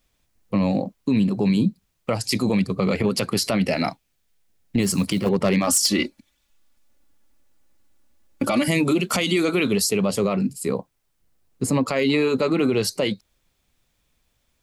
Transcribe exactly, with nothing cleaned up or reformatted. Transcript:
この海のゴミ、プラスチックゴミとかが漂着したみたいなニュースも聞いたことありますし、なんかあの辺ぐる海流がぐるぐるしてる場所があるんですよ。でその海流がぐるぐるした